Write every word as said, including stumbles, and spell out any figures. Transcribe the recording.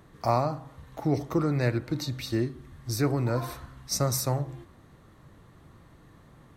A cours Colonel Petitpied, zéro neuf, cinq cents.